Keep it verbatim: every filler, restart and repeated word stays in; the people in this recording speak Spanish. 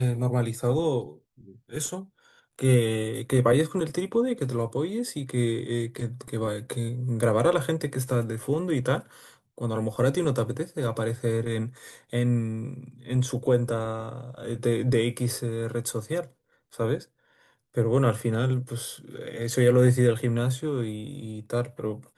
normalizado eso, que, que vayas con el trípode, que te lo apoyes y que, eh, que, que, va- que grabar a la gente que está de fondo y tal, cuando a lo mejor a ti no te apetece aparecer en, en, en su cuenta de, de X eh, red social, ¿sabes? Pero bueno, al final, pues eso ya lo decide el gimnasio y, y tal, pero